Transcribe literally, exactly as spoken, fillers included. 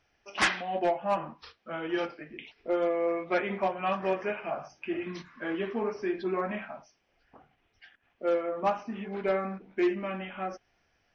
ما با هم یاد بگیریم و این کاملا واضح هست که این یه پروسه طولانی هست. مسیحی بودن به این معنی هست